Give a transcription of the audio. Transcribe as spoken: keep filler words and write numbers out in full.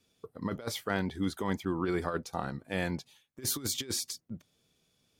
my best friend who was going through a really hard time. And this was just